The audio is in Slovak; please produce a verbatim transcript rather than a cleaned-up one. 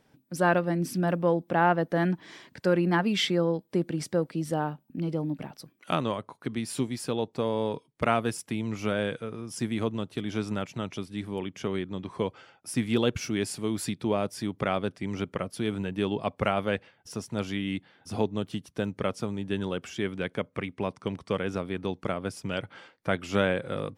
Zároveň Smer bol práve ten, ktorý navýšil tie príspevky za nedeľnú prácu. Áno, ako keby súviselo to práve s tým, že si vyhodnotili, že značná časť ich voličov jednoducho si vylepšuje svoju situáciu práve tým, že pracuje v nedeľu a práve sa snaží zhodnotiť ten pracovný deň lepšie vďaka príplatkom, ktoré zaviedol práve Smer. Takže